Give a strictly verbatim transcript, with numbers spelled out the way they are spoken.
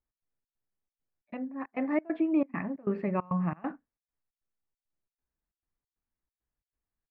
Em th em thấy có chuyến đi thẳng từ Sài Gòn hả?